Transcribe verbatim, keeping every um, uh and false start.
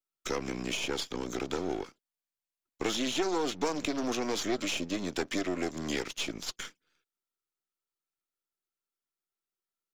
камнем несчастного городового. Разъезжала с Банкиным уже на следующий день этапировали в Нерчинск.